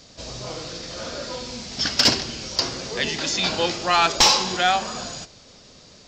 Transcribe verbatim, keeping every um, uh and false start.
As you can see, both rods screwed out.